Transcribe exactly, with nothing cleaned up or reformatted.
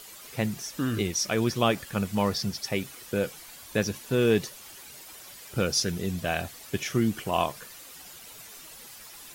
Kent mm. is. I always liked kind of Morrison's take that there's a third person in there, the true Clark,